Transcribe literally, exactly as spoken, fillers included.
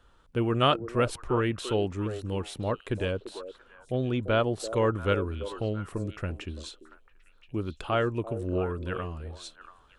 They were not dress parade soldiers nor smart cadets, only battle-scarred veterans home from the trenches, with a tired look of war in their eyes.